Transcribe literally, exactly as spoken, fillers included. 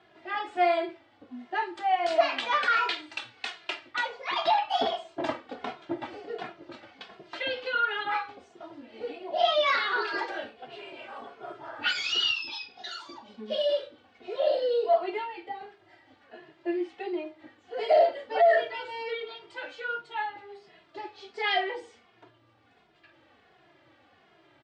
Cancel! Cancel! I'm not your this! Shake your arms! What are we doing, Dan? Are we spinning? Spinning, spinning, spinning, touch your toes! Touch your toes!